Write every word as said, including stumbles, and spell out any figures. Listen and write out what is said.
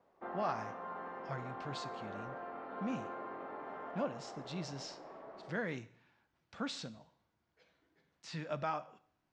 Why are you persecuting me? Notice that Jesus is very personal to about